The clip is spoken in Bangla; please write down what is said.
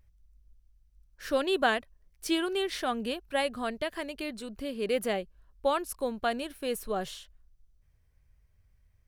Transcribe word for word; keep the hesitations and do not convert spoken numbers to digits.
শনিবার, চিরুনির সঙ্গে প্রায় ঘণ্টাখানেকের যুদ্ধে হেরে যায় পণ্ডস কোম্পানির ফেস ওয়াশ